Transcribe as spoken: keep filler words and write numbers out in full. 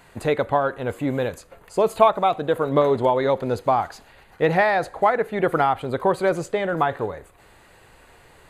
and take apart in a few minutes. So let's talk about the different modes while we open this box. It has quite a few different options. Of course, it has a standard microwave.